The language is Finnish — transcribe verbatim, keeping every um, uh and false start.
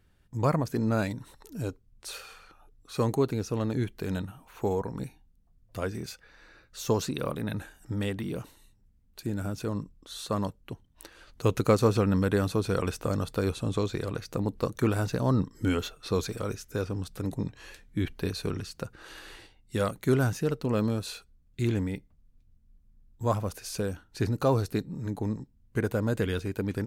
Varmasti näin, että se on kuitenkin sellainen yhteinen foorumi, tai siis sosiaalinen media. Siinähän se on sanottu. Totta kai sosiaalinen media on sosiaalista ainoastaan, jos on sosiaalista, mutta kyllähän se on myös sosiaalista ja semmoista niin kuin yhteisöllistä. Ja kyllähän siellä tulee myös ilmi vahvasti se, siis ne kauheasti niin kuin pidetään meteliä siitä, miten